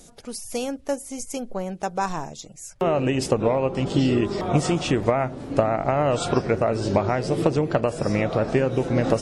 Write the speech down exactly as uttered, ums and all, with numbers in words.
quatrocentas e cinquenta barragens. A lei estadual ela tem que incentivar, tá, as proprietários das barragens a fazer um cadastramento, a ter a documentação